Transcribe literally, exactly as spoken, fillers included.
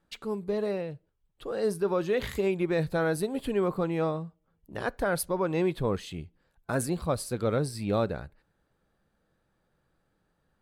چیکن بره. تو ازدواجای خیلی بهتر از این میتونی بکنی ها. نه ترس بابا، نمیترشی. از این خواستگارا زیادن.